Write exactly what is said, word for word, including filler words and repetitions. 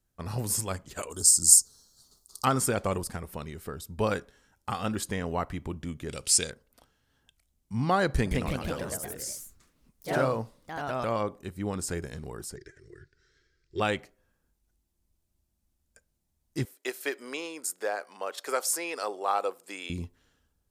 And I was like, yo, this is, honestly, I thought it was kind of funny at first, but I understand why people do get upset. My opinion on it is this. Joe, dog. dog, if you want to say the N-word, say the N-word. Like, if if it means that much, because I've seen a lot of the